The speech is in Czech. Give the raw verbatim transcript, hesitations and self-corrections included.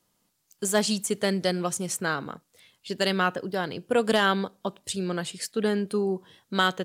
zažít si ten den vlastně s náma. Že tady máte udělaný program od přímo našich studentů, máte